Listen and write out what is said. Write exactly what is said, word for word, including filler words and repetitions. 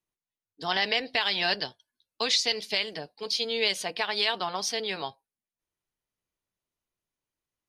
Dans la même période, Ochsenfeld continuait sa carrière dans l'enseignement.